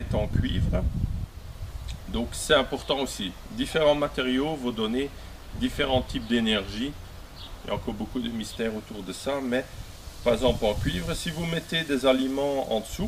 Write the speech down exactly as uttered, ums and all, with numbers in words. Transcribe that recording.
est en cuivre. Donc c'est important aussi. Différents matériaux vont donner différents types d'énergie. Il y a encore beaucoup de mystères autour de ça, mais par exemple en cuivre, si vous mettez des aliments en dessous,